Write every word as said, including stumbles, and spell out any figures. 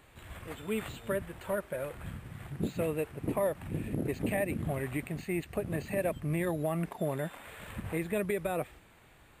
is we've spread the tarp out so that the tarp is catty cornered. You can see he's putting his head up near one corner. He's going to be about a